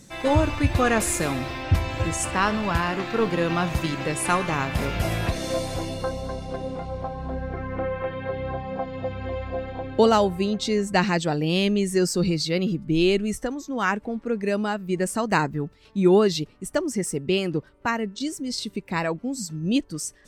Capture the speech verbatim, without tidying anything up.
Corpo e coração. Está no ar o programa Vida Saudável. Olá, ouvintes da Rádio Alemes, eu sou Regiane Ribeiro e estamos no ar com o programa Vida Saudável. E hoje estamos recebendo, para desmistificar alguns mitos,